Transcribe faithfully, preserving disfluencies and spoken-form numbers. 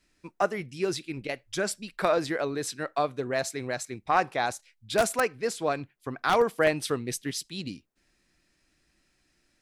other deals you can get just because you're a listener of the Wrestling Wrestling Podcast, just like this one from our friends from Mister Speedy.